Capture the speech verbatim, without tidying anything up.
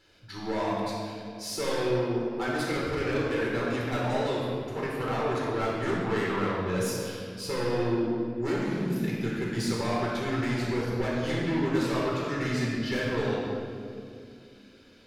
dropped. So I'm just going to put it out there. Now you've had all of twenty-four hours to wrap your brain around this. So where do you think there could be some opportunities with what you do, or just opportunities in general